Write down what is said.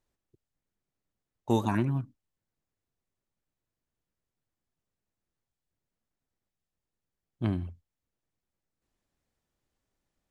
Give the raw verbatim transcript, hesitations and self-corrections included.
cố gắng thôi. Ừ.